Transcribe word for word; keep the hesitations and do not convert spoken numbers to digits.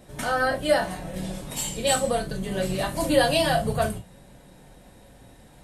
Uh, iya, ini aku baru terjun lagi. Aku bilangnya bukan